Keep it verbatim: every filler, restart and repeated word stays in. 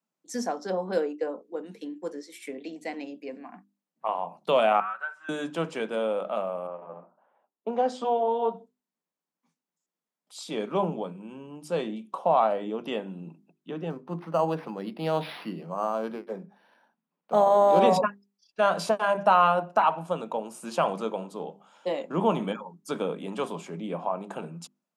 至少最后会有一个文凭或者是学历在那一边嘛。哦，对啊，但是就觉得呃，应该说写论文这一块有点有点不知道为什么一定要写吗？有点哦，有点像像现在大大部分的公司，像我这个工作，对，如果你没有这个研究所学历的话，你可能